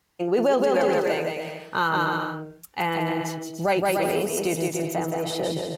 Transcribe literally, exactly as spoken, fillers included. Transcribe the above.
We will do everything, um, and rightfully, students and families should